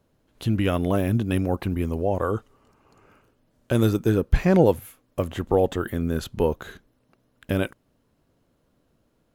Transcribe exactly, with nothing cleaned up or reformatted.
can be on land, Namor can be in the water. And there's a, there's a panel of, of Gibraltar in this book, and it